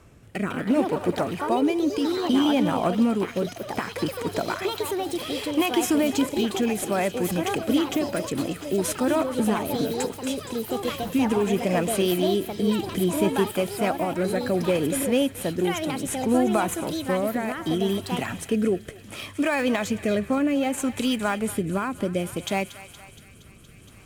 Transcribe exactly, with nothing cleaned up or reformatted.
radno, poput ovih pomenutih, ili je na odmoru od takvih putovanja. Neki su već ispričali svoje putničke priče, pa ćemo ih uskoro zajedno čuti. Pridružite nam se i vi i prisjetite se odlazaka u beli svet sa društvom iz kluba, s folklora ili dramske grupe. Brojevi naših telefona jesu tri dvadeset dva pedeset četiri